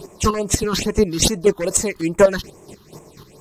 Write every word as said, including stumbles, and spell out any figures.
চলন ছিল সেটি নিষিদ্ধ করেছে ইন্টারন্যাশনাল